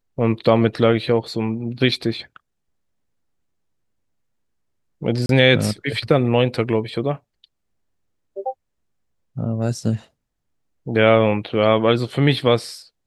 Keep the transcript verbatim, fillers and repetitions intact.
Und damit lag ich auch so richtig. Weil die sind ja Ja, jetzt, wie viel dann? Neunter, glaube ich, oder? ja, weiß nicht. Ja, und ja, also für mich war es